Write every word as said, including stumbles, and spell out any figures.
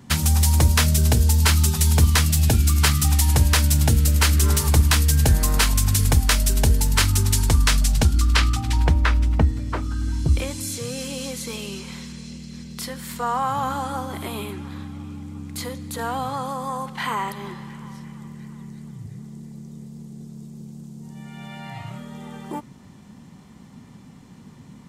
To fall into dull patterns,